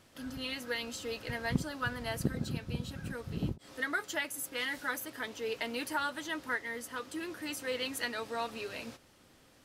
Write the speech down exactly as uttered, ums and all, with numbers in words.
continued his winning streak and eventually won the NASCAR Championship trophy. The number of tracks expanded across the country, and new television partners helped to increase ratings and overall viewing.